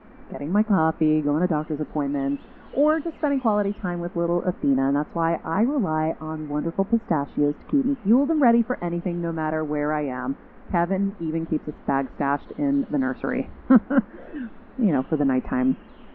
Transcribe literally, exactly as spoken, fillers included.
getting my coffee, going to doctor's appointments, or just spending quality time with little Athena, and that's why I rely on wonderful pistachios to keep me fueled and ready for anything, no matter where I am. Kevin even keeps his bag stashed in the nursery, you know, for the nighttime